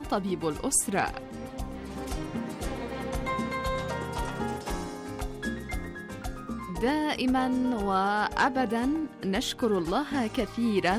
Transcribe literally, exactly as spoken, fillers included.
طبيب الأسرة. دائما وأبدا نشكر الله كثيرا